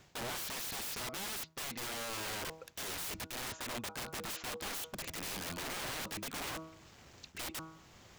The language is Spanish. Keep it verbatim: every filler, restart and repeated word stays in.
No sé si sabes, pero eh, si te quieres hacer un backup de tus fotos, de que tienes el móvil típico,